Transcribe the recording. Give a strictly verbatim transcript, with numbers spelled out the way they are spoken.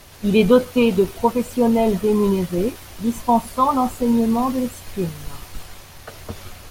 Il est doté de professionnels rémunérés dispensant l'enseignement de l'escrime.